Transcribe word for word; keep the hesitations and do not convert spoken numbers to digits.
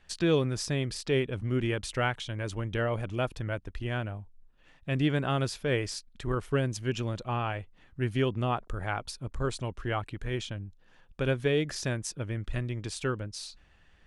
still in the same state of moody abstraction as when Darrow had left him at the piano, and even Anna's face, to her friend's vigilant eye, revealed not, perhaps, a personal preoccupation, but a vague sense of impending disturbance.